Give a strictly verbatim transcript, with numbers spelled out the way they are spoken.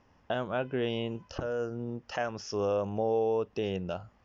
I'm agreeing ten times more than